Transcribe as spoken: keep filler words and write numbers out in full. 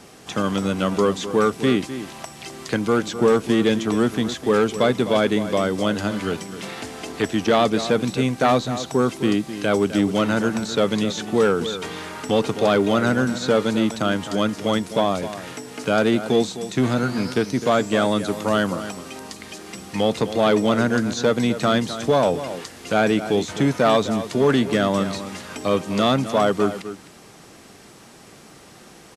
Determine the number of square feet. Convert square feet into roofing squares by dividing by one hundred. If your job is seventeen thousand square feet, that would be one hundred seventy squares. Multiply one hundred seventy times one point five. That equals two hundred fifty-five gallons of primer. Multiply one hundred seventy times twelve. That equals two thousand forty gallons of non-fibered